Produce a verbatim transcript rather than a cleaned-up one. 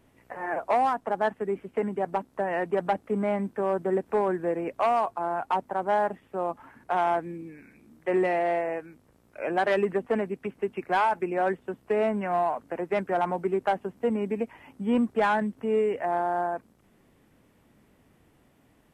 Eh, o attraverso dei sistemi di, abbatt- di abbattimento delle polveri o eh, attraverso ehm, delle, la realizzazione di piste ciclabili o il sostegno per esempio alla mobilità sostenibile, gli impianti eh,